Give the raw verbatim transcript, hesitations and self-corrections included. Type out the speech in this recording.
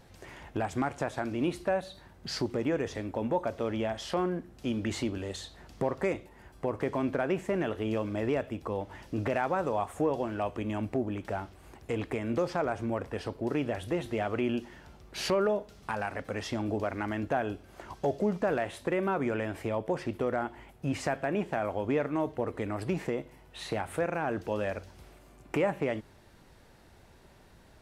Las marchas sandinistas, superiores en convocatoria, son invisibles. ¿Por qué? Porque contradicen el guión mediático, grabado a fuego en la opinión pública, el que endosa las muertes ocurridas desde abril solo a la represión gubernamental, oculta la extrema violencia opositora y sataniza al gobierno porque nos dice se aferra al poder. ¿Qué hace